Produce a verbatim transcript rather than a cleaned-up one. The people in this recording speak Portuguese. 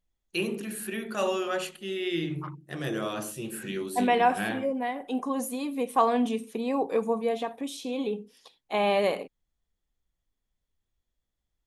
Entre frio e calor, eu acho que é melhor assim, É friozinho, melhor frio, né? né? Inclusive, falando de frio, eu vou viajar pro Chile. É,